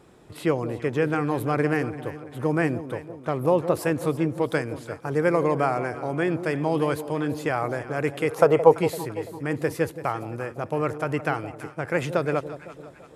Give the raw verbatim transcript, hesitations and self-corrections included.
che generano smarrimento, sgomento, talvolta senso di impotenza. A livello globale aumenta in modo esponenziale la ricchezza di pochissimi, mentre si espande la povertà di tanti. La crescita della